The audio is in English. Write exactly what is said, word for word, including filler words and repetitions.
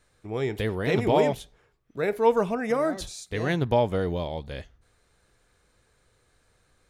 Williams. They ran Damien the ball. Williams ran for over one hundred yards. They yeah. ran the ball very well all day.